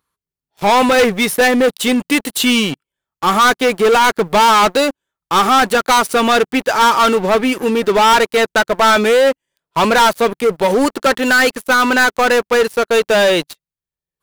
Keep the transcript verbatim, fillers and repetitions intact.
हम एहि विषयमे चिन्तित छी। अहाँके गेलाक बाद अहाँ जकाँ समर्पित आ अनुभवी उम्मीदवारकेँ तकबामे हमरा सभकेँ बहुत कठिनाइक सामना करय पड़ि सकैत अछि।